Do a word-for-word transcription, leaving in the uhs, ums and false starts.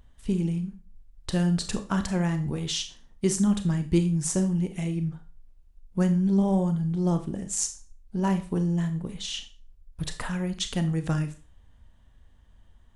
feeling, turned to utter anguish, is not my being's only aim. When lorn and loveless, life will languish, but courage can revive.